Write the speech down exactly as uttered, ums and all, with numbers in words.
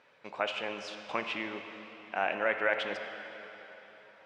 questions, point you uh, in the right direction as